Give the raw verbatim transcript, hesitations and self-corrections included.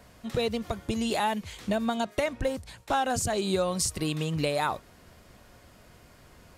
pwedeng pagpilian ng mga template para sa iyong streaming layout.